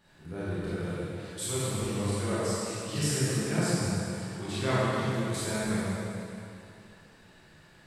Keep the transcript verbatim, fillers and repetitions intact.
далее и так далее. Все это нужно разбираться. Если это связано, у тебя внутри постоянно